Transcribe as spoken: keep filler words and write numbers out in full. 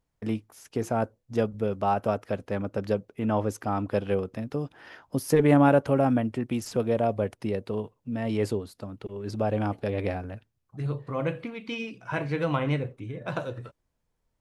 Colleagues के साथ जब बात बात करते हैं, मतलब जब इन ऑफिस काम कर रहे होते हैं, तो उससे भी हमारा थोड़ा मेंटल पीस वगैरह बढ़ती है। तो मैं ये सोचता हूँ, तो इस बारे में आपका क्या ख्याल है? देखो, प्रोडक्टिविटी हर जगह मायने रखती है।